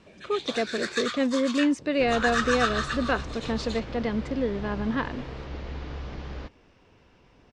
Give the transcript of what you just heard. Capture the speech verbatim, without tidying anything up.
Narkotikapolitik, kan vi bli inspirerade av deras debatt och kanske väcka den till liv även här?